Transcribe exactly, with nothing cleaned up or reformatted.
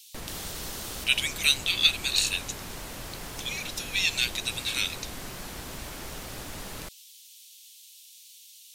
Rydw i'n gwrando ar y merched. Pwy yw'r dwy yna gyda fy nhad?